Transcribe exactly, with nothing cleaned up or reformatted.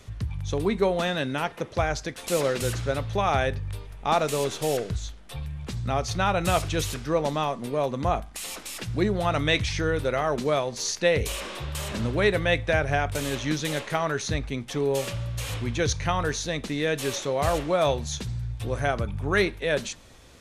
So we go in and knock the plastic filler that's been applied out of those holes. Now it's not enough just to drill them out and weld them up. We want to make sure that our welds stay. And the way to make that happen is using a countersinking tool. We just countersink the edges so our welds will have a great edge